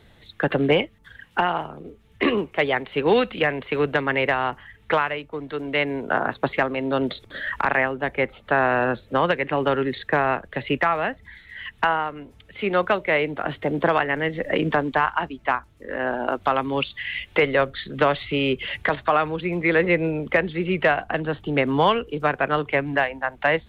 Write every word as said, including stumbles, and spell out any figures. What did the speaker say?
que també, eh, que hi han sigut, i han sigut de manera clara i contundent, eh, especialment doncs, arrel d'aquests no, d'aquests aldarulls que, que citaves, eh, sinó que el que estem treballant és intentar evitar. Eh, Palamós té llocs d'oci que els palamosins i la gent que ens visita ens estimem molt, i per tant el que hem d'intentar és